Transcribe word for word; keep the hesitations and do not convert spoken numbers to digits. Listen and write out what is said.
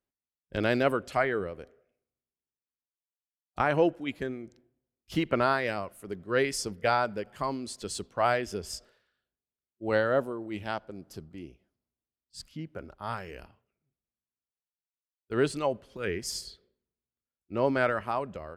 And I never tire of it. I hope we can keep an eye out for the grace of God that comes to surprise us wherever we happen to be. Just keep an eye out. There is no place, no matter how dark,